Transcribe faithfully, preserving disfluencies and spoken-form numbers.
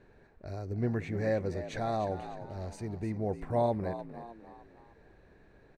uh, the memories you have as a child uh, seem to be more prominent.